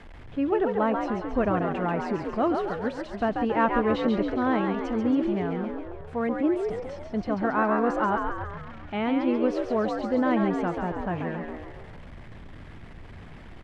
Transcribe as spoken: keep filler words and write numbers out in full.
He would have liked to put on a dry suit of clothes first, but the apparition declined to leave him for an instant until her hour was up, and he was forced to deny himself that pleasure.